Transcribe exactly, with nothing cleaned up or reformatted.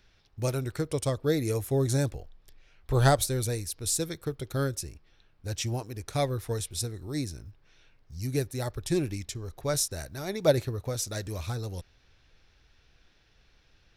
But under Crypto Talk Radio, for example, perhaps there's a specific cryptocurrency that you want me to cover for a specific reason. You get the opportunity to request that. Now, anybody can request that I do a high level